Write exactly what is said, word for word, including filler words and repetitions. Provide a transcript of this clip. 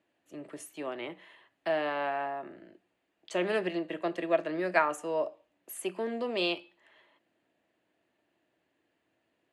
in questione, ehm, cioè almeno per, per quanto riguarda il mio caso, secondo me